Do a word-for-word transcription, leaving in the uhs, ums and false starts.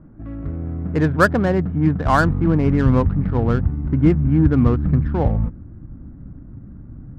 It is recommended to use the R M C one eighty remote controller to give you the most control.